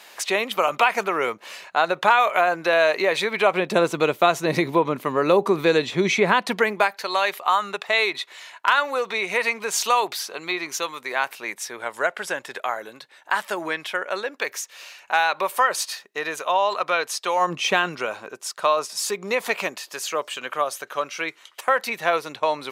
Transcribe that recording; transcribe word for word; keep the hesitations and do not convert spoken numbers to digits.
exchange, but I'm back in the room. And the power, and uh, yeah, she'll be dropping in to tell us about a fascinating woman from her local village who she had to bring back to life on the page. And we'll be hitting the slopes and meeting some of the athletes who have represented Ireland at the Winter Olympics. Uh, but first, it is all about Storm Chandra. It's caused significant disruption across the country. thirty thousand homes